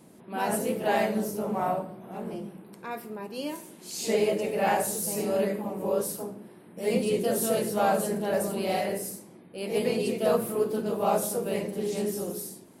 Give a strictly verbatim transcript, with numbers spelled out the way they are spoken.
mas livrai-nos do mal. Amém. Ave Maria, cheia de graça, o Senhor é convosco. Bendita sois vós entre as mulheres, e bendito é o fruto do vosso ventre, Jesus.